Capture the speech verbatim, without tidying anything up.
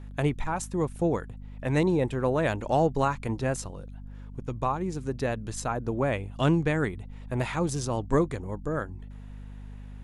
And he passed through a ford, and then he entered a land all black and desolate, with the bodies of the dead beside the way, unburied, and the houses all broken or burned.